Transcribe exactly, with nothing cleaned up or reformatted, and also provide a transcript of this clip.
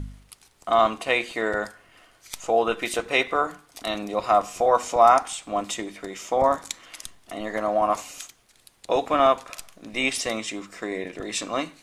um, take your folded piece of paper, and you'll have four flaps, one, two, three, four, and you're going to want to f open up these things you've created recently.